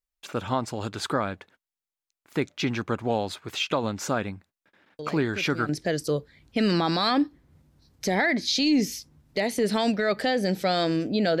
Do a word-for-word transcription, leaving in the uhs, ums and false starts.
that Hansel had described. Thick gingerbread walls with Stollen siding. Like, clear sugar. On this pedestal. Him and my mom, to her, she's, that's his homegirl cousin from, you know,